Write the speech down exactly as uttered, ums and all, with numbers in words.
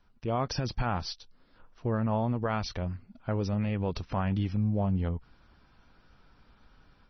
The ox has passed, for in all Nebraska I was unable to find even one yoke.